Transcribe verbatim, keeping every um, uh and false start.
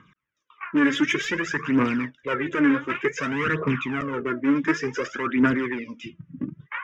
Nelle successive settimane, la vita nella Fortezza Nera continuava ugualmente senza straordinari eventi.